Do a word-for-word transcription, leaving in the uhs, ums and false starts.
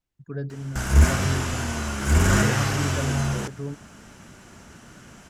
पूरे दिन में बाहर निकलना, घर से निकलना, रूम